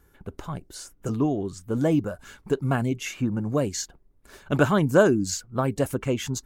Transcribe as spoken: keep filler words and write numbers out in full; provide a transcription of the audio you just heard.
the pipes, the laws, the labour that manage human waste. And behind those lie defecations